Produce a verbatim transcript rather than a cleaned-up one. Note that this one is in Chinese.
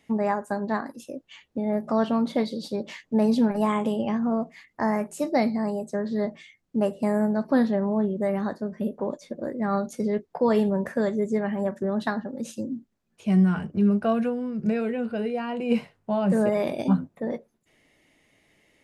的要增长一些，因为高中确实是没什么压力，然后呃，基本上也就是每天的浑水摸鱼的，然后就可以过去了。然后其实过一门课就基本上也不用上什么心。天呐，你们高中没有任何的压力，我好羡慕对啊。对，